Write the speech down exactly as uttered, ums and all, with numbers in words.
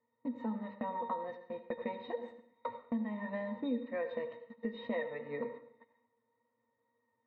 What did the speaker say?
It's Anne from Anne's Paper Creations, and I have a new project to share with you.